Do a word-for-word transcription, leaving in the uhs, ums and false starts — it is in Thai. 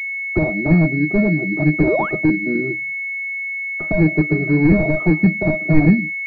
ก่อนหน้านี้ก็เห็นทำตัวปกติดีใครจะไปรู้ว่าเขาจะตัดไหม